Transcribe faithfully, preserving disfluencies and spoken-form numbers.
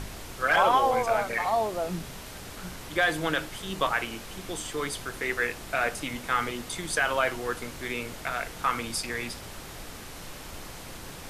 Grabbable all ones on there. All of them. You guys won a Peabody, People's Choice for Favorite uh, T V Comedy, two satellite awards, including uh, comedy series.